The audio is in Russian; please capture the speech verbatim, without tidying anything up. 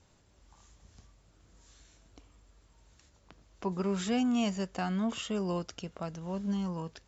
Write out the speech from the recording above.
погружение затонувшей лодки подводные лодки